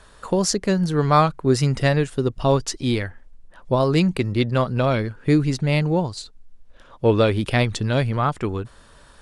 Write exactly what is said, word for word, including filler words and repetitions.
Corsican's remark was intended for the poet's ear, while Lincoln did not know who his man was, although he came to know him afterward.